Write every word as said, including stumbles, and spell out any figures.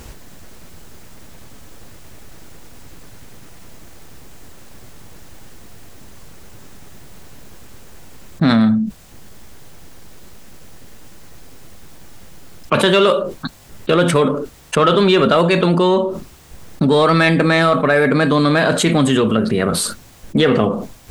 हम्म। अच्छा चलो, चलो छोड़ छोड़ो, तुम ये बताओ कि तुमको गवर्नमेंट में और प्राइवेट में दोनों में अच्छी कौन सी जॉब लगती है, बस ये बताओ।